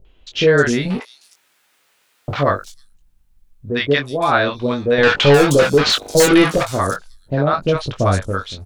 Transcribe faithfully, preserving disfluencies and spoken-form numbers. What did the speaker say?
charity of heart. They get wild when they are told that this quality of the heart cannot justify a person.